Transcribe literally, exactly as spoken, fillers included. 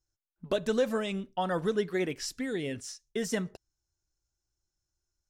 but delivering on a really great experience is impossible.